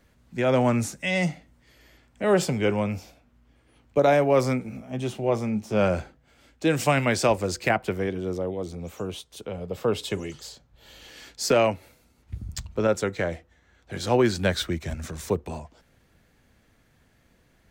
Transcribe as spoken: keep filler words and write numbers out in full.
The other ones, eh, there were some good ones. But I wasn't, I just wasn't, uh, didn't find myself as captivated as I was in the first, uh, the first two weeks. So, but that's okay. There's always next weekend for football.